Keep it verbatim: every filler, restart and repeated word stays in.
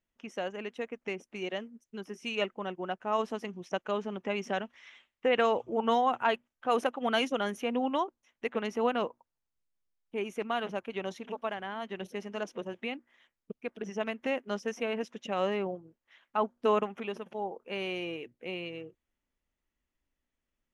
quizás el hecho de que te despidieran, no sé si al- con alguna causa, sin justa causa, no te avisaron, pero uno hay, causa como una disonancia en uno de que uno dice, bueno, que hice mal, o sea, que yo no sirvo para nada, yo no estoy haciendo las cosas bien, porque precisamente, no sé si habéis escuchado de un autor, un filósofo, eh, eh,